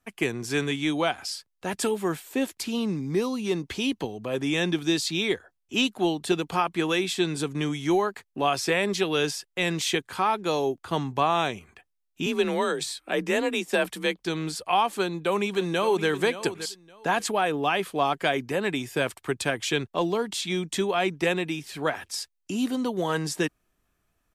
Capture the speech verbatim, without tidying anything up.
seconds in the U S That's over fifteen million people by the end of this year, equal to the populations of New York, Los Angeles, and Chicago combined. Even worse, identity theft victims often don't even know they're victims. That's why LifeLock Identity Theft Protection alerts you to identity threats, even the ones that